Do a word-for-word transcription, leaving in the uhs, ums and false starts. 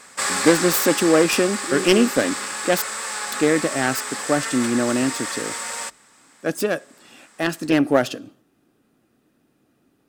business situation, or anything. Guess scared to ask the question you know an answer to. That's it. Ask the damn question.